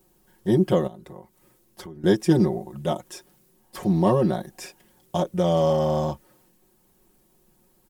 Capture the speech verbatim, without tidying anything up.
in Toronto to let you know that tomorrow night at the